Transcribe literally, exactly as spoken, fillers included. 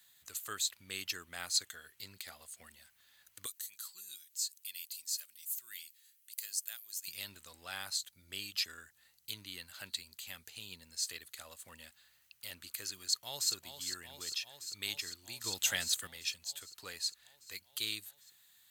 the first major massacre in California. The book concludes in eighteen seventy-three because that was the end of the last major Indian hunting campaign in the state of California, and because it was also the year in which major legal transformations took place that gave